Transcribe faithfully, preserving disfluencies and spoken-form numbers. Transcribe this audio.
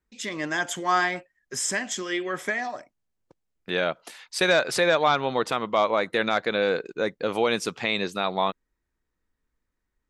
teaching, and that's why essentially we're failing. Yeah. Say that, say that line one more time about like, they're not going to, like, avoidance of pain is not long.